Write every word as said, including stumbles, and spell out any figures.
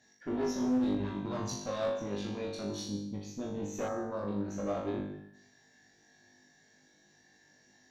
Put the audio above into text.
şurada sorun değil, yani birazcık hayatı yaşamaya çalışın gibisinden bir isyanım vardı mesela benim.